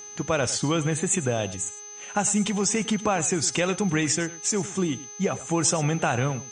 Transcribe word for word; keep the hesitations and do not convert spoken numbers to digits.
para suas necessidades. Assim que você equipar seu Skeleton Bracer, seu Flea e a força aumentarão.